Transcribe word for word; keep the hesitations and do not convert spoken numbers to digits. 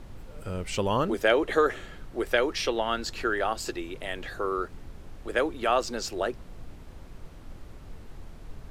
Uh, Shallan? Without her, without Shallan's curiosity and her, without Yasna's like,